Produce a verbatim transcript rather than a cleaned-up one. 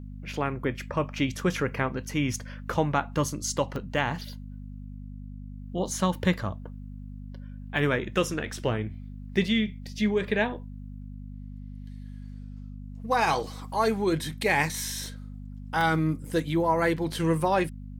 language P U B G Twitter account that teased combat doesn't stop at death. What's self-pickup? Anyway, it doesn't explain. Did you did you work it out? Well, I would guess um, that you are able to revive